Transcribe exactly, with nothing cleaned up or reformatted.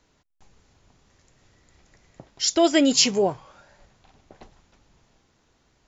что за ничего